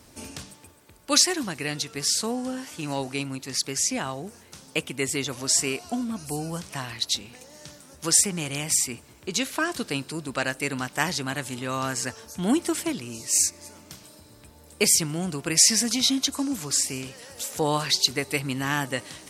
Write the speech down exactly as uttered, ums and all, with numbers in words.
Por ser uma grande pessoa e um alguém muito especial, é que desejo a você uma boa tarde. Você merece e de fato tem tudo para ter uma tarde maravilhosa, muito feliz. Esse mundo precisa de gente como você, forte, determinada,